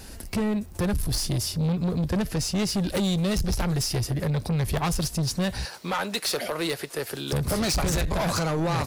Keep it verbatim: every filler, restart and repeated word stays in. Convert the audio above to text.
كان تنفس سياسي متنفس سياسي لاي ناس بس تعمل السياسه، لان كنا في عصر استثناء ما عندكش الحريه في في فما احزاب اخرى